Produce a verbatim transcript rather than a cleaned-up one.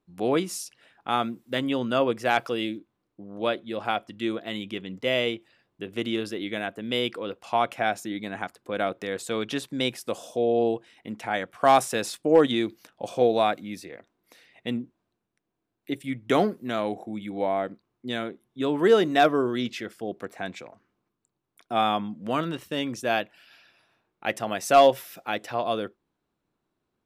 voice, um, then you'll know exactly what you'll have to do any given day, the videos that you're going to have to make, or the podcast that you're going to have to put out there. So it just makes the whole entire process for you a whole lot easier. And if you don't know who you are, you know, you'll really never reach your full potential. Um, one of the things that I tell myself, I tell other